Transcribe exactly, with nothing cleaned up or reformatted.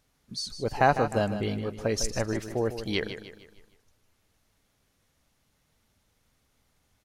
with half of them being replaced every fourth year.